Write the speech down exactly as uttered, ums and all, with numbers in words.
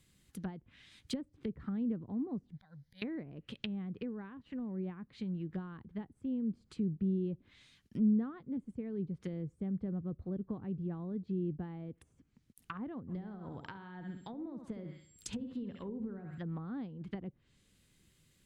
but just the kind of almost barbaric and irrational reaction you got, that seemed to be not necessarily just a symptom of a political ideology, but I don't know, um, almost a taking over of the mind that a